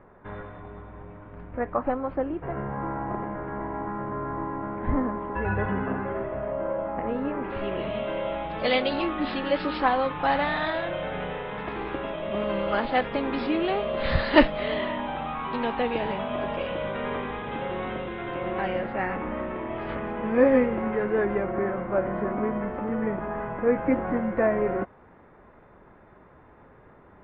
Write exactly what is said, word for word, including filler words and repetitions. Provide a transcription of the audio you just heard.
Recogemos el ítem. Anillo invisible. El anillo invisible es usado para um, hacerte invisible y no te violen. Ok. Ay, o sea. Ay, yo sabía que era para hacerme invisible. Ay, qué tonta eres.